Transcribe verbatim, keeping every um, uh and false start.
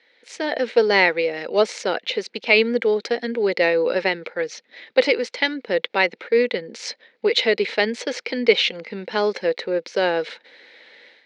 Sir of Valeria was such as became the daughter and widow of emperors, but it was tempered by the prudence which her defenceless condition compelled her to observe.